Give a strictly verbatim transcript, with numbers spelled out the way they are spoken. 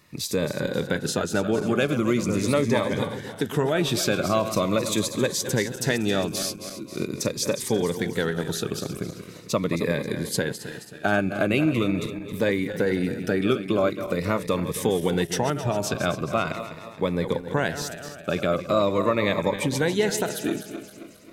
Just uh, a better sides. Now, whatever the reason, there's no doubt that the Croatia said at half-time, let's just let's take ten yards, uh, t- step forward. I think Gary Neville said or something. Somebody uh, said, and and England, they they they looked like they have done before when they try and pass it out the back. When they got pressed, they go, oh, we're running out of options now. Yes, that's